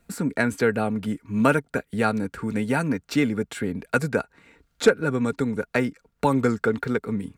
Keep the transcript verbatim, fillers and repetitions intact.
ꯑꯃꯁꯨꯡ ꯑꯦꯝꯁꯇꯔꯗꯥꯝꯒꯤ ꯃꯔꯛꯇ ꯌꯥꯝꯅ ꯊꯨꯅ ꯌꯥꯡꯅ ꯆꯦꯜꯂꯤꯕ ꯇ꯭ꯔꯦꯟ ꯑꯗꯨꯗ ꯆꯠꯂꯕ ꯃꯇꯨꯡꯗ ꯑꯩ ꯄꯥꯡꯒꯜ ꯀꯟꯈꯠꯂꯛꯑꯝꯃꯤ ꯫